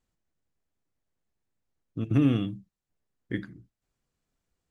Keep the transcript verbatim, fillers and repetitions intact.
Ujú. Y-